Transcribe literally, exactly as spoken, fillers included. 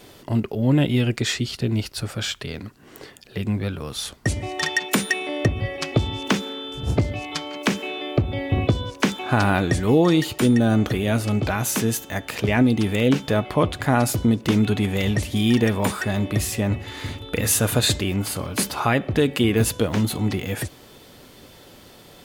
und ohne ihre Geschichte nicht zu verstehen. Legen wir los. Hallo, ich bin der Andreas und das ist Erklär mir die Welt, der Podcast, mit dem du die Welt jede Woche ein bisschen besser verstehen sollst. Heute geht es bei uns um die F